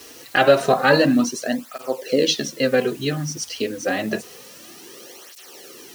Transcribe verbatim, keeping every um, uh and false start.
Aber vor allem muss es ein europäisches Evaluierungssystem sein, das